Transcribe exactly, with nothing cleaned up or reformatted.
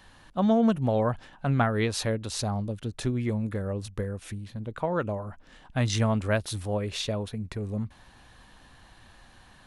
A moment more, and Marius heard the sound of the two young girls' bare feet in the corridor, and Jondrette's voice shouting to them.